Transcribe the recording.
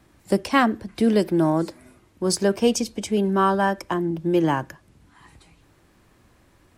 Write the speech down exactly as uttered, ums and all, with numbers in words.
The camp Dulegnord was located between Marlag and Millag.